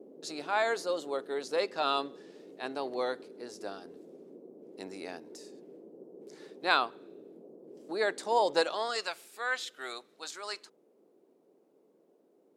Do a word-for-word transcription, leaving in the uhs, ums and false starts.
So he hires those workers, they come, and the work is done in the end. Now, we are told that only the first group was really